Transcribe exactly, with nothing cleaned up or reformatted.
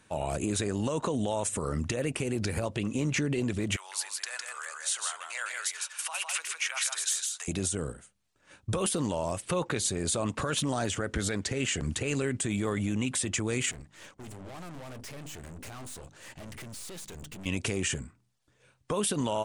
Law is a local law firm dedicated to helping injured individuals in Denver and the surrounding areas fight for the justice they deserve. Boson Law focuses on personalized representation tailored to your unique situation, with one-on-one attention and counsel and consistent communication. Boson Law